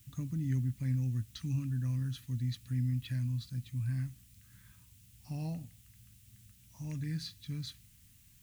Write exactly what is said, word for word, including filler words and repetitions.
company, you'll be paying over two hundred dollars for these premium channels that you have. All, all this just